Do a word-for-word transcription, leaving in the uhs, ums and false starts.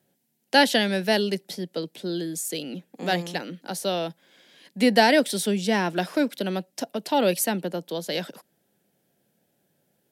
Där känner jag mig väldigt people pleasing. Mm. Verkligen. Alltså, det där är också så jävla sjukt. Och när man tar då exemplet att då säga